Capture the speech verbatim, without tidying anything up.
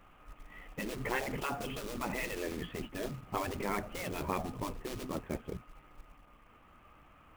Es ist keine klassische Superheldinnen-Geschichte, aber die Charaktere haben trotzdem Superkräfte.